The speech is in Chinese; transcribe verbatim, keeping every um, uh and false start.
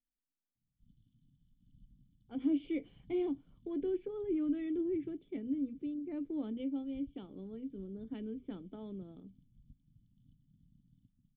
啊，他是，哎呀，我都说了，有的人都会说甜的，你不应该不往这方面想了吗？你怎么能还能想到呢？